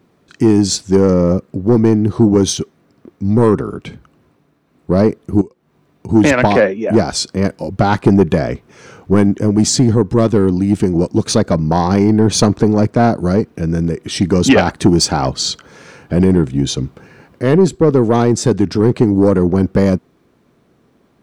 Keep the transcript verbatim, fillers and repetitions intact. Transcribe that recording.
is the woman who was murdered, right? Who, who's Anna bo- Kay, yeah. Yes, and, back in the day. When and we see her brother leaving what looks like a mine or something like that, right? And then they, she goes yeah. back to his house and interviews him. And his brother Ryan said the drinking water went bad